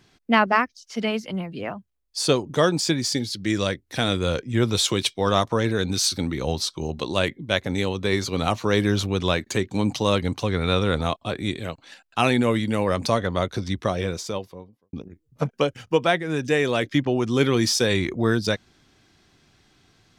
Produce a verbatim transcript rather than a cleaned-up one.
Now back to today's interview. So Garden City seems to be like kind of the, you're the switchboard operator, and this is going to be old school, but like back in the old days when operators would like take one plug and plug in another. And I, I you know, I don't even know if you know what I'm talking about because you probably had a cell phone. But, but back in the day, like people would literally say, where's that?